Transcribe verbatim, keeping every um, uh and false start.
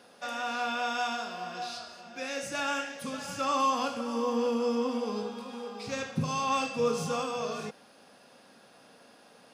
بزن تو زانو که پا گذاری